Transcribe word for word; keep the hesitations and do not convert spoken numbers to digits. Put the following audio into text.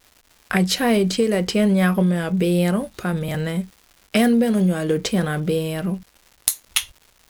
Acai tye latin nyako me abiro pa mine en bene onywalo lutino abiro.